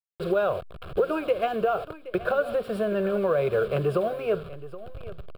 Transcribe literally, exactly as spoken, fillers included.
as well. We're going to end up, because this is in the numerator and is only a, and is only a